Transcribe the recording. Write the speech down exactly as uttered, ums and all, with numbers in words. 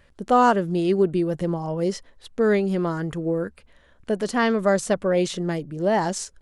The thought of me would be with him always, spurring him on to work, that the time of our separation might be less,